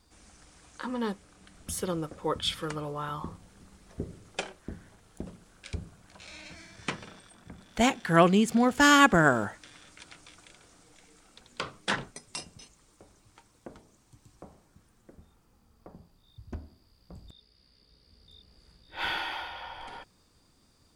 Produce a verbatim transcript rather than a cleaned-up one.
I'm gonna sit on the porch for a little while. That girl needs more fiber.